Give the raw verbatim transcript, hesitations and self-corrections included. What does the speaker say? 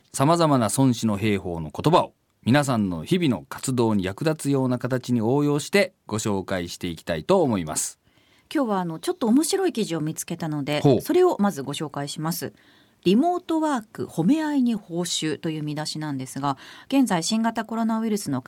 さまざまな孫子の兵法の言葉を皆さんの日々の活動に役立つような形に応用してご紹介していきたいと思います。今日はあのちょっと面白い記事を見つけたので、それをまずご紹介します。リモートワーク褒め合いに報酬という見出しなんですが、現在新型コロナウイルスの